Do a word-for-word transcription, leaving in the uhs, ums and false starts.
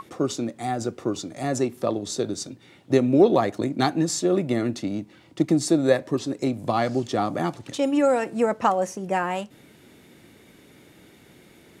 person as a person, as a fellow citizen, they're more likely, not necessarily guaranteed, to consider that person a viable job applicant. Jim, you're a, you're a policy guy.